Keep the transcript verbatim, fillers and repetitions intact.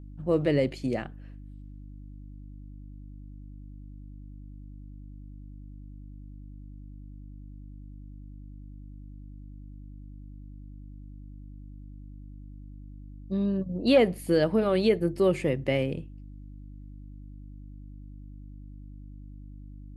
会不会被雷劈啊？嗯，叶子会用叶子做水杯。